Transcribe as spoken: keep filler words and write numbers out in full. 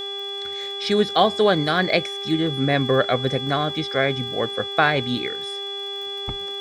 She was also a non-executive member of the Technology Strategy Board for five years.